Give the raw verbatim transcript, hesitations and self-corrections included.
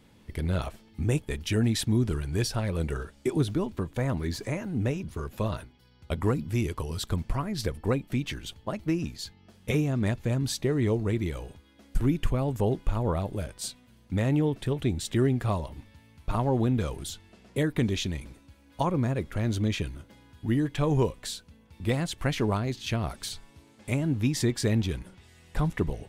Enough. Make the journey smoother in this Highlander. It was built for families and made for fun. A great vehicle is comprised of great features like these: A M F M stereo radio, three twelve volt power outlets, manual tilting steering column, power windows, air conditioning, automatic transmission, rear tow hooks, gas pressurized shocks, and V six engine. Comfortable,